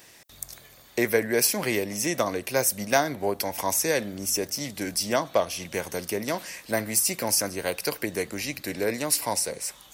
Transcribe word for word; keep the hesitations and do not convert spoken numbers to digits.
Évaluation réalisée dans les classes bilingues breton-français à l'initiative de Dian par Gilbert Dalgalian, linguistique ancien directeur pédagogique de l'Alliance française.